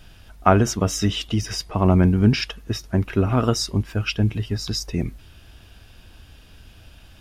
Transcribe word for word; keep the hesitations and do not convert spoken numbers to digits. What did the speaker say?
Alles, was sich dieses Parlament wünscht, ist ein klares und verständliches System.